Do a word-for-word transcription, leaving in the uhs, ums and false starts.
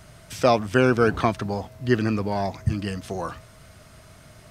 Felt very, very comfortable giving him the ball in game four.